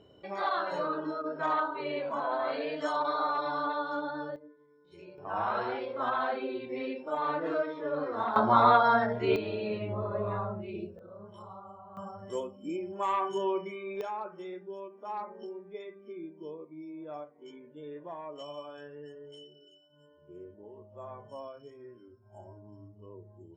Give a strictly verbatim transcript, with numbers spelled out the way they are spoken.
অনুতাপে হয় লয়, শিখায় পারিবে পরশ আমার দেহ অমৃত। প্রতিমা গড়িয়া দেবতা পূজেছি গড়িয়াছি দেবালয়, দেবতা কহে অন্ধ